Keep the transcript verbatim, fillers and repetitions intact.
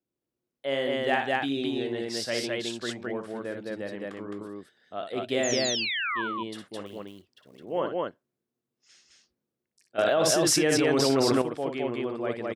and that, that being an exciting springboard for them to then improve uh, again, again in twenty twenty-one. Uh, El Cienzo was no football game looked like in the